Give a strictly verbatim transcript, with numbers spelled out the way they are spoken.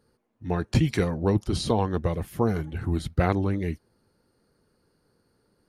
Martika wrote the song about a friend who is battling a